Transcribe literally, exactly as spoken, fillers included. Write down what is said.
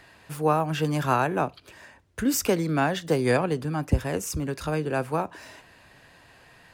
Voix en général, plus qu'à l'image d'ailleurs, les deux m'intéressent, mais le travail de la voix